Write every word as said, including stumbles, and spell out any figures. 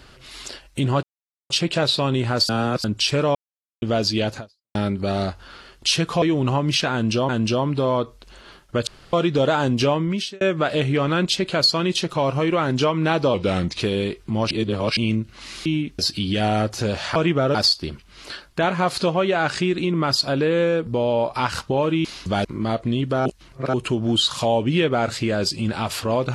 اینها چه کسانی هستند، چرا وضعیت هستند و چه کاری اونها میشه انجام انجام داد و چه کاری داره انجام میشه و احیانا چه کسانی چه کارهایی رو انجام ندادند که ما ایده‌هاش این وضعیت کاری برای هستیم. در هفته‌های اخیر این مسئله با اخباری و مبنی بر اتوبوس خوابی برخی از این افراد